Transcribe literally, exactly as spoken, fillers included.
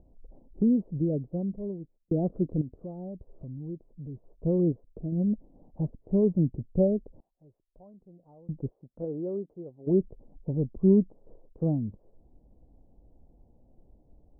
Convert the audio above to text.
He is the example which the African tribes from which the stories came have chosen to take as pointing out the superiority of wit over brute strength.